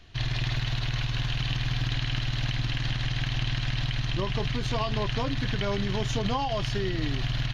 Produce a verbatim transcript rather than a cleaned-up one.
Donc on peut se rendre compte que ben, au niveau sonore, c'est